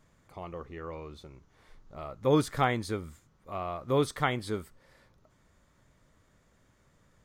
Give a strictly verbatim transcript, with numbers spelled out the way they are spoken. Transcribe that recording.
Condor Heroes and uh, those kinds of uh, those kinds of